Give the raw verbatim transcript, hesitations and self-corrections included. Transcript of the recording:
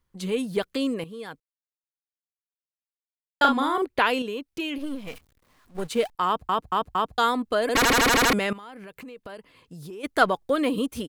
مجھے یقین نہیں آتا! تمام ٹائلیں ٹیڑھی ہیں! مجھے آپ آپ آپ آپ کام پر معمار رکھنے پر یہ توقع نہیں تھی۔